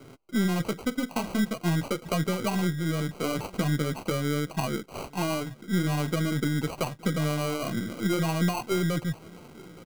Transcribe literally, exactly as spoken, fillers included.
you know, it's a tricky question to answer because I don't want to reinforce gender stereotypes as, you know, women being distracted or, um, you know, not able to